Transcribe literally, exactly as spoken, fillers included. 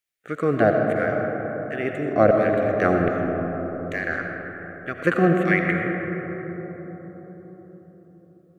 Click on that file and it will automatically download that app. Now click on Finder.